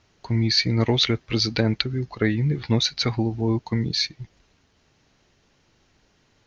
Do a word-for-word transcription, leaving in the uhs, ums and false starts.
Комісії на розгляд Президентові України вносяться головою комісії.